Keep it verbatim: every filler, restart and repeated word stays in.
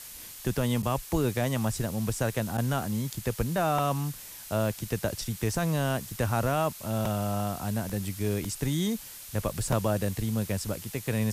Tuan-tuan yang bapa kan, yang masih nak membesarkan anak ni, kita pendam, uh, kita tak cerita sangat. Kita harap uh, anak dan juga isteri dapat bersabar dan terimakan, sebab kita kena